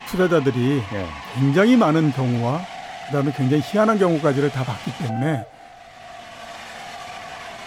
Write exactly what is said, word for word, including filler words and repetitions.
투자자들이 예. 굉장히 많은 경우와 그다음에 굉장히 희한한 경우까지를 다 봤기 때문에